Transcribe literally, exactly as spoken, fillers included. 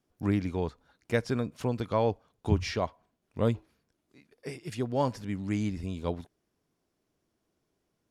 really good. Gets in front of goal, good shot, right? If you wanted to be really thinking, you go,